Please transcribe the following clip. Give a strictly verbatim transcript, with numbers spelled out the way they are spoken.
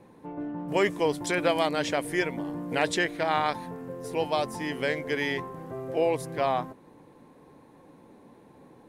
Vojkol spredáva naša firma na Čechách, Slováci, Vengri, Polska.